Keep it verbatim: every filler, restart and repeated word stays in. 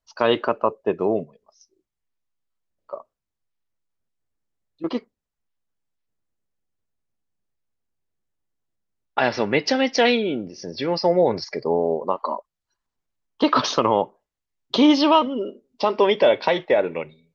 使い方ってどう思います？なんか、でも結構、あ、いや、そう、めちゃめちゃいいんですね。自分もそう思うんですけど、なんか、結構その、掲示板ちゃんと見たら書いてあるのに、